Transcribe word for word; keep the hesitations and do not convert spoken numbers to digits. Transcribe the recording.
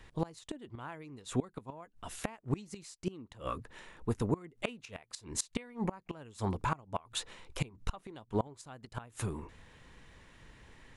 Well, I stood admiring this work of art, a fat, wheezy steam tug with the word Ajax in staring black letters on the paddle box came puffing up alongside the Typhoon.